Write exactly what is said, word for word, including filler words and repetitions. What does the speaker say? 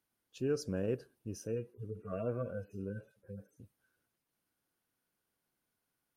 "Cheers, mate," he said to the driver as he left the taxi.